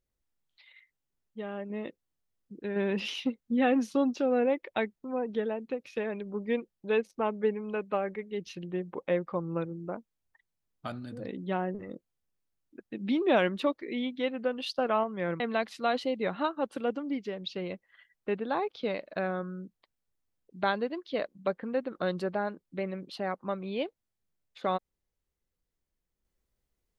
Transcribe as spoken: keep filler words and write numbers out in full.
Yani e, yani sonuç olarak aklıma gelen tek şey hani bugün resmen benimle dalga geçildi bu ev konularında. E, Anladım. Yani bilmiyorum, çok iyi geri dönüşler almıyorum. Emlakçılar şey diyor, ha hatırladım diyeceğim şeyi. Dediler ki em, ben dedim ki bakın dedim önceden benim şey yapmam iyi. Şu an